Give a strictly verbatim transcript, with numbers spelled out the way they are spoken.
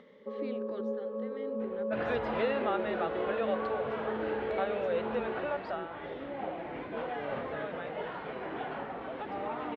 feel constantemente una 나 그게 persona. 제일 마음에 막 걸려갖고 아유 애 때문에 큰일 났다.